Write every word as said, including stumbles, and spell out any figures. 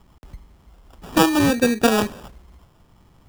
Что мы будем делать?